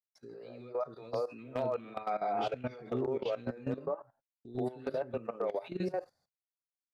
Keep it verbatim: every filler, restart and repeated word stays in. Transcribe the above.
أي وقت خلاص نقعد مع على حلول وعلى نرضى وفي الآخر نروّح. في ناس